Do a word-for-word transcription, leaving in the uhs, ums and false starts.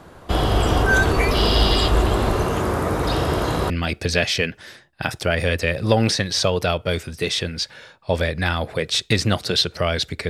In my possession after I heard it. Long since sold out both editions of it now, which is not a surprise because